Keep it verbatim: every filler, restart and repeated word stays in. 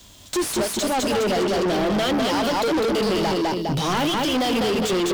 ಸ್ವಚ್ಛವಾಗಿರೋ ರೈಲನ್ನ ನಾನು ಯಾವತ್ತೂ ನೋಡಿರಲಿಲ್ಲ. ಭಾರಿ ಕ್ಲೀನ್ ಆಗಿದೆ ಈ ಟ್ರೈನ್.